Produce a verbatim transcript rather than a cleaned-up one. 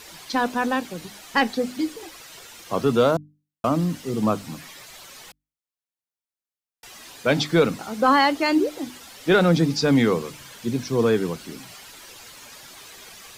Çarparlar tabii. Herkes biz mi? Adı da An Irmak'mış. Ben çıkıyorum. Daha erken değil mi? Bir an önce gitsem iyi olur. Gidip şu olaya bir bakayım.